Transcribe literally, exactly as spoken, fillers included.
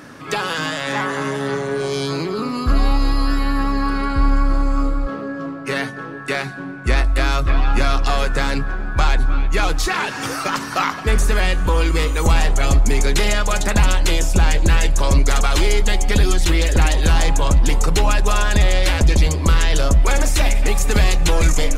Yeah, yeah, yeah, yo, yo, out and bad, yo, Chad. Mix the Red Bull with the white rum. Nigga there, but I don't need slide night. Come grab a weed, make you lose weight like lipo. Lick a boy, go on here, have to drink Milo. When I say, mix the Red Bull with